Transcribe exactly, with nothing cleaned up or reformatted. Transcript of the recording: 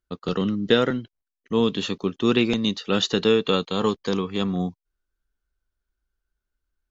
aga Rundbjarn, loodus- ja kultuurikennid, laste töötoad, arutelu ja muu.